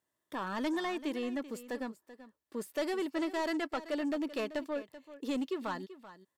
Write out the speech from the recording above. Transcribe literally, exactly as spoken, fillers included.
കാലങ്ങളായി തിരയുന്ന പുസ്തകം പുസ്തക വിൽപ്പനക്കാരന്റെ പക്കലുണ്ടെന്ന് കേട്ടപ്പോൾ എനിക്ക്